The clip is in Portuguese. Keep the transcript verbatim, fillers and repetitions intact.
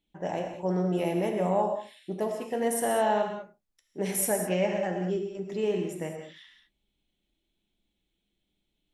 a economia é melhor, então fica nessa, nessa guerra ali entre eles, né?